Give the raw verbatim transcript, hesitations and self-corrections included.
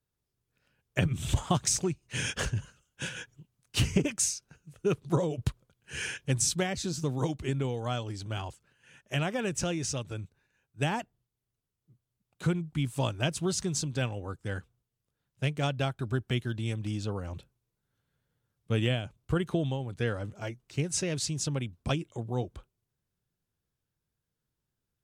And Moxley kicks the rope and smashes the rope into O'Reilly's mouth. And I got to tell you something. That couldn't be fun. That's risking some dental work there. Thank God Doctor Britt Baker D M D is around. But yeah, pretty cool moment there. I, I can't say I've seen somebody bite a rope.